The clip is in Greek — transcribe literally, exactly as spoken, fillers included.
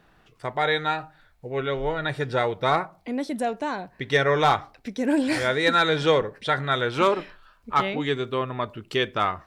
Θα πάρει ένα, όπως λέω εγώ, ένα χετζαουτά. Ένα χετζαουτά. Πικερολά. Πικερολά. Δηλαδή ένα λεζόρ. Ψάχνει ένα λεζόρ. Okay. Ακούγεται το όνομα του Κέτα